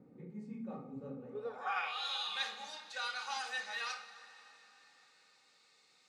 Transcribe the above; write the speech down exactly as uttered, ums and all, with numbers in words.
कि किसी का गुजर नहीं। महबूब जा रहा है हयात